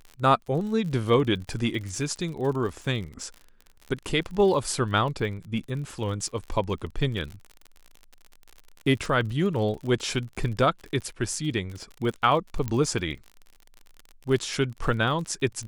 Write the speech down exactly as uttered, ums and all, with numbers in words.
not only devoted to the existing order of things, but capable of surmounting the influence of public opinion. A tribunal which should conduct its proceedings without publicity, which should pronounce its